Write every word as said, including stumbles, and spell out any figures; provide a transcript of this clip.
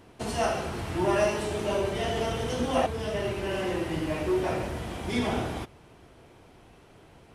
dua ratus juta rupiah dengan ketentuan dari kendaraan yang dijatuhkan. lima.